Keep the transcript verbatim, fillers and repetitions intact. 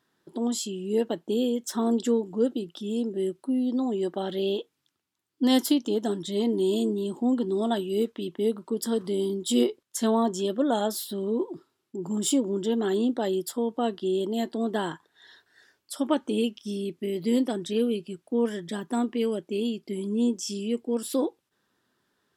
东西约不得长久过比给没归弄约巴嘞。那去跌当真呢，日本个弄了约比别个国家等住，千万节不拉数，公司工资满一把一超把给那东的，超把得给别人当这位个过日子当别我得一对年几月过数。